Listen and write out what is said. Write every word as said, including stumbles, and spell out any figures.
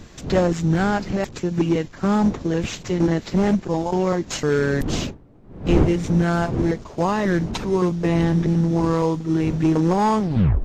does not have to be accomplished in a temple or church. It is not required to abandon worldly belongings.